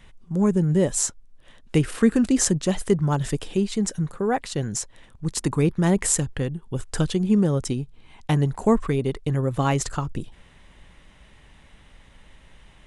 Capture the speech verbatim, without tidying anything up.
More than this, they frequently suggested modifications and corrections, which the great man accepted with touching humility and incorporated in a revised copy.